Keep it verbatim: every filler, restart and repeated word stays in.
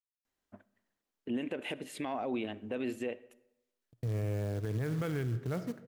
اللي انت بتحب تسمعه قوي يعني ده بالذات. آه، بالنسبة للكلاسيك،